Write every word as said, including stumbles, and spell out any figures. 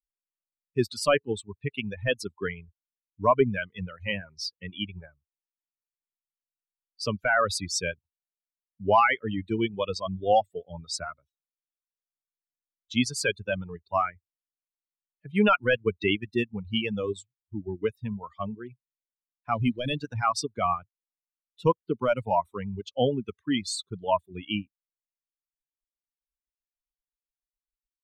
His disciples were picking the heads of grain, rubbing them in their hands, and eating them. Some Pharisees said, "Why are you doing what is unlawful on the Sabbath?" Jesus said to them in reply, "Have you not read what David did when he and those who were with him were hungry? How he went into the house of God, took the bread of offering which only the priests could lawfully eat,